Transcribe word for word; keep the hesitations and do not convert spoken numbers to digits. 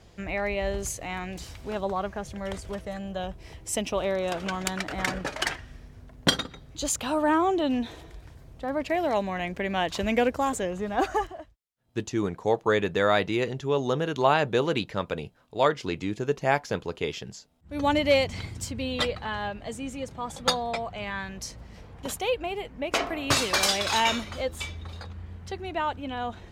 areas, and we have a lot of customers within the central area of Norman, and just go around and drive our trailer all morning pretty much, and then go to classes, you know. The two incorporated their idea into a limited liability company, largely due to the tax implications. We wanted it to be um, as easy as possible, and the state made it makes it pretty easy, really. Um, it's took me about, you know,